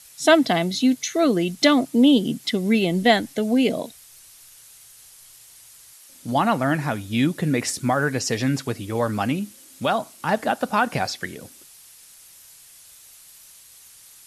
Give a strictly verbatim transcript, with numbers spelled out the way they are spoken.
Sometimes you truly don't need to reinvent the wheel. Want to learn how you can make smarter decisions with your money? Well, I've got the podcast for you.